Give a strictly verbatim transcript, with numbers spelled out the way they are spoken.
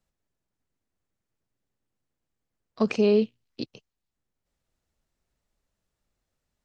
Ok. y-